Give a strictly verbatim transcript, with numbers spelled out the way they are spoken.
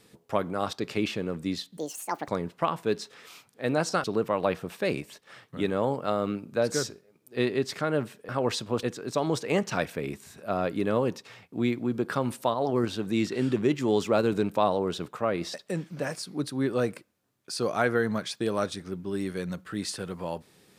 prognostication of these, these self-proclaimed prophets. And that's not to live our life of faith, right. you know, um, that's, that's it's kind of how we're supposed to, it's, it's almost anti-faith, uh, you know, it's, we, we become followers of these individuals rather than followers of Christ. And that's what's weird. Like, so I very much theologically believe in the priesthood of all